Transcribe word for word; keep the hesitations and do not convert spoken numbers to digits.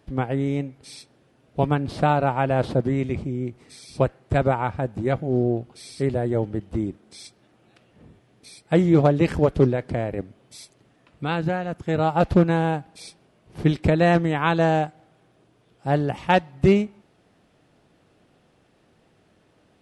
أجمعين ومن سار على سبيله واتبع هديه إلى يوم الدين. أيها الإخوة الأكارم، ما زالت قراءتنا في الكلام على الحد